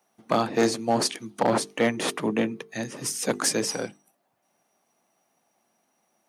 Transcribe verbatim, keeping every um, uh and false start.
Agrippa, his most important student, as his successor.